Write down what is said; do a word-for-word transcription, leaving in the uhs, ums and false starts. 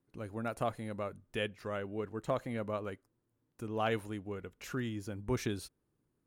Like, we're not talking about dead, dry wood. We're talking about, like, the lively wood of trees and bushes.